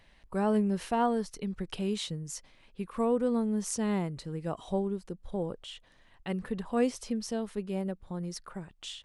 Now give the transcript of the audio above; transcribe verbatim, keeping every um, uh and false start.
Growling the foulest imprecations, he crawled along the sand till he got hold of the porch, and could hoist himself again upon his crutch.